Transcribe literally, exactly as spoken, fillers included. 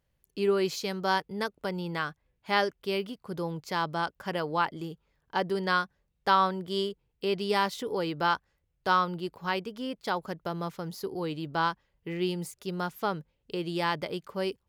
ꯏꯔꯣꯏꯁꯦꯝꯕ ꯅꯛꯄꯅꯤꯅ ꯍꯦꯜꯊ ꯀꯦꯔꯒꯤ ꯈꯨꯗꯣꯡꯆꯥꯕ ꯈꯔ ꯋꯥꯠꯂꯤ, ꯑꯗꯨꯅ ꯇꯥꯎꯟꯒꯤ ꯑꯦꯔꯤꯌꯥꯁꯨ ꯑꯣꯏꯕ, ꯇꯥꯎꯟꯒꯤ ꯈ꯭ꯋꯥꯏꯗꯒꯤ ꯆꯥꯎꯈꯠꯄ ꯃꯐꯝꯁꯨ ꯑꯣꯏꯔꯤꯕ ꯔꯤꯝꯁꯀꯤ ꯃꯐꯝ ꯑꯦꯔꯤꯌꯥꯗ ꯑꯩꯈꯣꯏ